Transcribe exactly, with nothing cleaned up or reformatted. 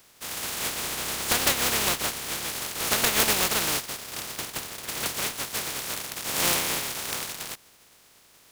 Sunday evening ಮಾತ್ರ Sunday evening ಮಾತ್ರ ನೀವು ಸರ್